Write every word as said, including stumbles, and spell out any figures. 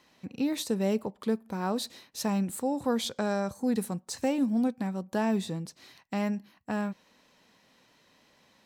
De eerste week op Clubhouse zijn volgers uh, groeiden van tweehonderd naar wel duizend. En uh,